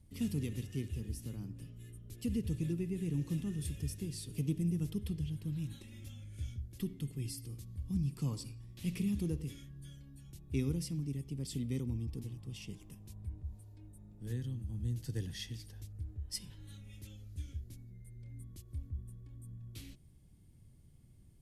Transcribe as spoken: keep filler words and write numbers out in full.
Credo di avvertirti al ristorante. Ti ho detto che dovevi avere un controllo su te stesso, che dipendeva tutto dalla tua mente. Tutto questo, ogni cosa, è creato da te. E ora siamo diretti verso il vero momento della tua scelta. Vero momento della scelta? Sì.